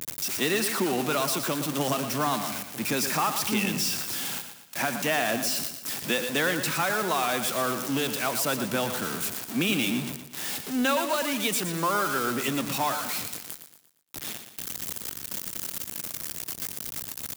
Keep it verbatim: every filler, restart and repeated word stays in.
It is cool, but also comes with a lot of drama, because cops' kids have dads that their entire lives are lived outside the bell curve, meaning nobody gets murdered in the park.